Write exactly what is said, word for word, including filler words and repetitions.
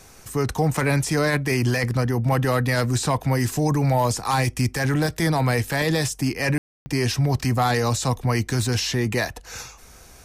Földkonferencia Erdély legnagyobb magyar nyelvű szakmai fóruma az i té területén, amely fejleszti, erősíti és motiválja a szakmai közösséget.